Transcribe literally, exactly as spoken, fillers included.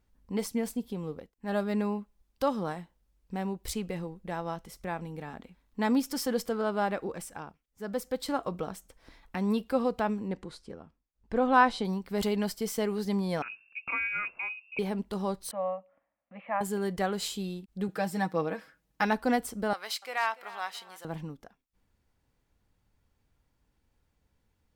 Nesměl s nikým mluvit. Na rovinu tohle mému příběhu dává ty správný grády. Na místo se dostavila vláda U S A. Zabezpečila oblast a nikoho tam nepustila. Prohlášení k veřejnosti se různě měnila. Během toho, co vycházely další důkazy na povrch a nakonec byla veškerá prohlášení zavrhnuta.